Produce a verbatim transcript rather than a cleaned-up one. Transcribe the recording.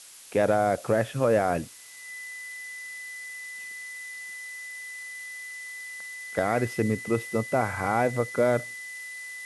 que era Clash Royale. Cara, você me trouxe tanta raiva, cara.